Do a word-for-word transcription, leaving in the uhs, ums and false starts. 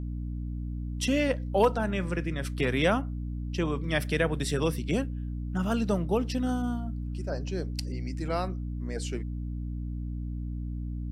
και όταν έβρε την ευκαιρία, και μια ευκαιρία που της εδόθηκε, να βάλει τον γκολ και να... Κοίτα, η Μίτιλαντ μέσω